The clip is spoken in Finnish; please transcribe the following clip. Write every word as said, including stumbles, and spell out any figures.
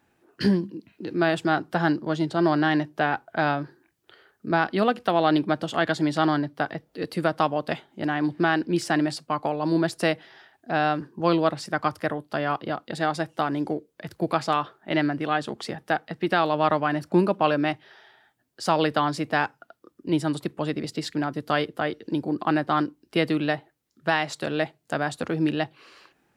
mä, jos mä tähän voisin sanoa näin, että ää, mä jollakin tavalla, niin kuin mä tuossa aikaisemmin sanoin, että, että, että hyvä tavoite ja näin, mutta mä en missään nimessä pakolla. Mun mielestä se ää, voi luoda sitä katkeruutta ja, ja, ja se asettaa, niin kuin, että kuka saa enemmän tilaisuuksia. Että, että pitää olla varovainen, että kuinka paljon me sallitaan sitä niin sanotusti positiivista diskriminaatiota tai, tai niin kuin annetaan tietyille väestölle tai väestöryhmille